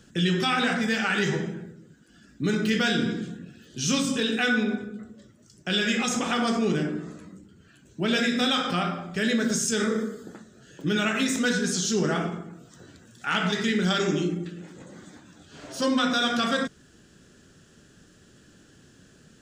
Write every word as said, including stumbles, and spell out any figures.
اللي وقع الاعتداء عليهم من قبل جزء الأمن الذي أصبح مضمونا، والذي تلقى كلمة السر من رئيس مجلس الشورى عبد الكريم الهاروني، ثم تلقفت